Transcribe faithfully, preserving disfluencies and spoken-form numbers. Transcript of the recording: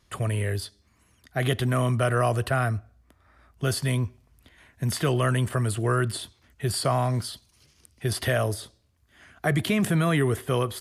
twenty years. I get to know him better all the time, listening and still learning from his words, his songs, his tales. I became familiar with Phillips